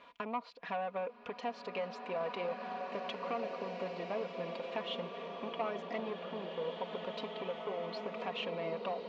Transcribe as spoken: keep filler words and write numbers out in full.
I must, however, protest against the idea that to chronicle the development of fashion implies any approval of the particular forms that fashion may adopt.